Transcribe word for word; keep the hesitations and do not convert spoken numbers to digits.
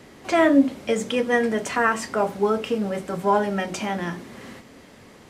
Captain is given the task of working with the volume antenna.